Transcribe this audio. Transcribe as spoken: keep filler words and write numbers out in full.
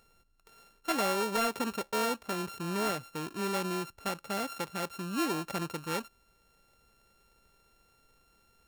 Hello, welcome to All Points North, the Ela News podcast that helps you come to grips